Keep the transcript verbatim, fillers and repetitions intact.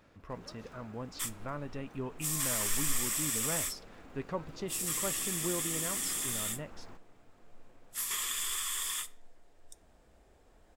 prompted, and once you validate your email, we will do the rest. The competition question will be announced in our next